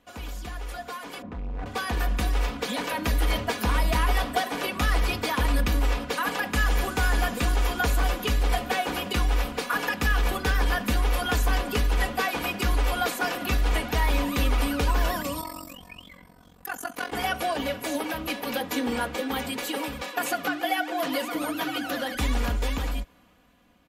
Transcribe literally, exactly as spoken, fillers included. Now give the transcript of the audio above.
चिमणा तू माझी चिव कसं तगड्या बोले पूर्ण मी तुझा चिमणा तू माझी